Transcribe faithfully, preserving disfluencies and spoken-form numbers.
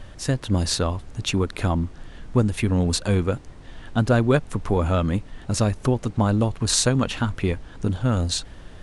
said to myself that she would come when the funeral was over, and I wept for poor Hermie, as I thought that my lot was so much happier than hers.